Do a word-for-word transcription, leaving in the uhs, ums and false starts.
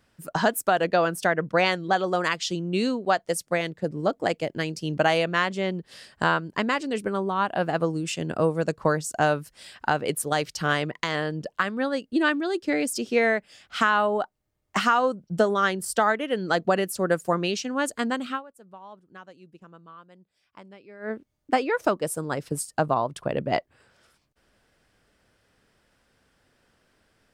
chutzpah to go and start a brand, let alone actually knew what this brand could look like at nineteen. But I imagine, um, I imagine there's been a lot of evolution over the course of of its lifetime, and I'm really, you know, I'm really curious to hear how. how the line started and like what its sort of formation was, and then how it's evolved now that you've become a mom and and that your that your focus in life has evolved quite a bit.